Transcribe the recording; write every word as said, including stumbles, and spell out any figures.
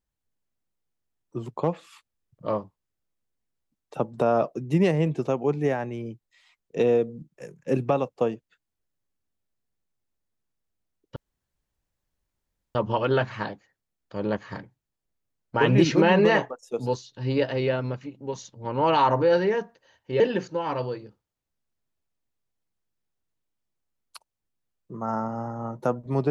ذو قاف. اه. طب ده اديني هنت، طيب قول لي يعني. آه، البلد طيب. طب هقول لك حاجة هقول لك حاجة ما قول لي عنديش قول لي البلد مانع. بس يا اسطى. بص، هي هي ما في بص هو نوع العربية ديت، هي اللي في نوع عربية. ما طب